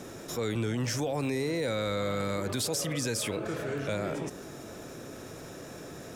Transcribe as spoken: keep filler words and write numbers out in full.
Une, une journée euh, de sensibilisation. Euh,